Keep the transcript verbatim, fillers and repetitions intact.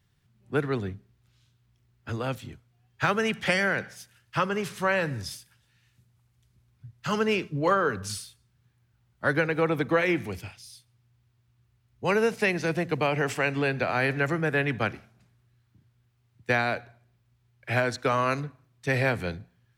Literally, I love you. How many parents, how many friends, how many words are gonna go to the grave with us? One of the things I think about her friend Linda, I have never met anybody that has gone to heaven